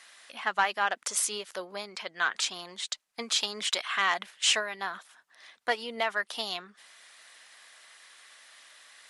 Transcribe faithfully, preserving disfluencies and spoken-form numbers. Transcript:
have I got up to see if the wind had not changed, and changed it had, sure enough, but you never came.